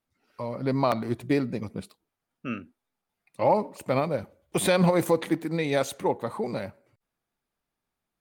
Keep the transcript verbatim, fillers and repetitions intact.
Ja, eller mallutbildning åtminstone. Mm. Ja, spännande. Och sen har vi fått lite nya språkversioner.